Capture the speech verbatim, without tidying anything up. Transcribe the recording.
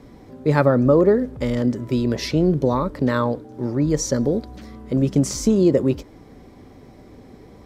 We have our motor and the machined block now reassembled, and we can see that we can